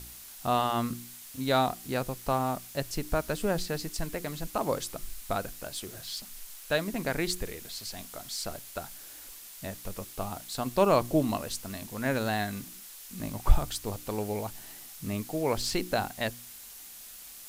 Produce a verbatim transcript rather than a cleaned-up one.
Um, ja ja tota, että siitä päättäisiin yhdessä ja sitten sen tekemisen tavoista päätettäisiin yhdessä. Tämä ei ole mitenkään ristiriidassa sen kanssa, että, että tota, se on todella kummallista niin kuin edelleen niin kuin kaksituhattaluvulla niin kuulla sitä, että